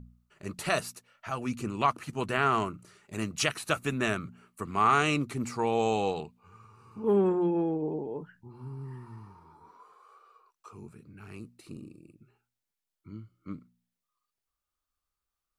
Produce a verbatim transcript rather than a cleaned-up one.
and test how we can lock people down and inject stuff in them for mind control. Ooh. Ooh. COVID nineteen. Mm-hmm.